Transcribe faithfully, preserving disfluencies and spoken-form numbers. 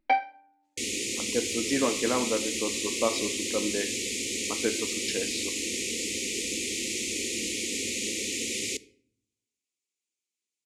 Al terzo giro anche Lauda ha risolto il passo su Cambé, ma senza successo.